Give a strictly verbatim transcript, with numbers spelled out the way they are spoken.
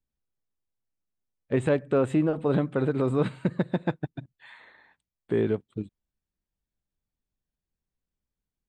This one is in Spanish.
Exacto, sí, no podrían perder los dos. Pero pues